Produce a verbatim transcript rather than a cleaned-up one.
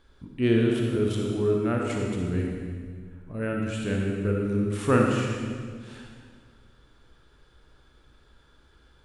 is, as it were, natural to me. I understand it better than French.